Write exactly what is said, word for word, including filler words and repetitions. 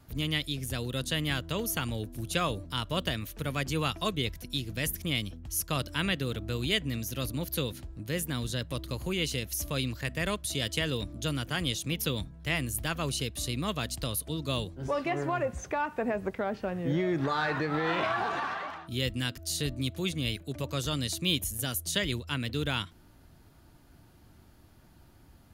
zapewnienia ich zauroczenia tą samą płcią, a potem wprowadziła obiekt ich westchnień. Scott Amedur był jednym z rozmówców. Wyznał, że podkochuje się w swoim hetero przyjacielu, Jonathanie Schmitzu. Ten zdawał się przyjmować to z ulgą. Well, guess what? It's Scott that has the crush on you. You lied to me. Jednak trzy dni później upokorzony Schmitz zastrzelił Amedura.